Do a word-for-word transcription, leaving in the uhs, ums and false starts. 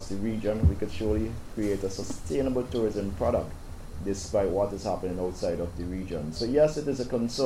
the region, we could surely create a sustainable tourism product despite what is happening outside of the region. So yes, it is a concern.